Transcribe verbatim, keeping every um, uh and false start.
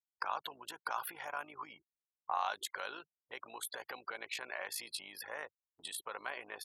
کا تو مجھے کافی حیرانی ہوئی۔ آج کل ایک مستحکم کنیکشن ایسی چیز ہے جس پر میں انحصار